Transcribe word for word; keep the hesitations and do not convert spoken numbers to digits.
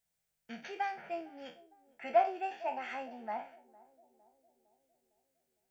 いちばんせんに下り列車が入ります。